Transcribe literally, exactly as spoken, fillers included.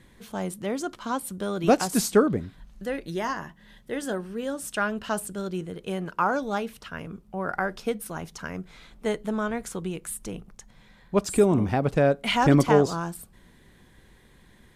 Flies, there's a possibility. That's us, disturbing. There, yeah. There's a real strong possibility that in our lifetime or our kids' lifetime that the monarchs will be extinct. What's killing them? Habitat, habitat chemicals? Habitat loss.